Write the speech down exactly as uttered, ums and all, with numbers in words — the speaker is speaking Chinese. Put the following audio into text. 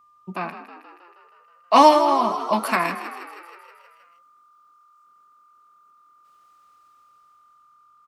明白。哦，OK。